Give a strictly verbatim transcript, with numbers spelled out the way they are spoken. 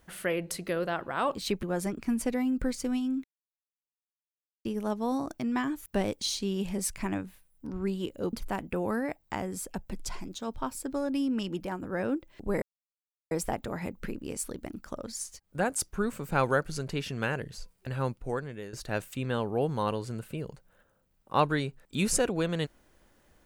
afraid to go that route. She wasn't considering pursuing D-level in math, but she has kind of reopened that door as a potential possibility, maybe down the road, whereas that door had previously been closed. That's proof of how representation matters and how important it is to have female role models in the field. Aubrey, you said women in